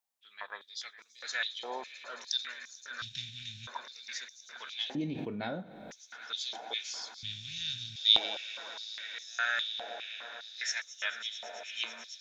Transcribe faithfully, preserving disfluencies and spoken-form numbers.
pues me regreso a Colombia. O sea, yo ahorita no, no, no tengo ningún compromiso con nadie ni con nada. Entonces, pues me voy a donde pueda desarrollar mi